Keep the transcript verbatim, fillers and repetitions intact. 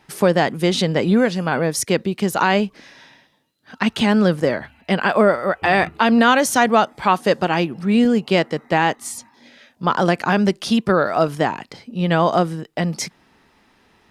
for that vision that you were talking about, Rev Skip, because I I can live there. And I, or, or I, I'm not a sidewalk prophet, but I really get that that's my, like, I'm the keeper of that, you know, of, and to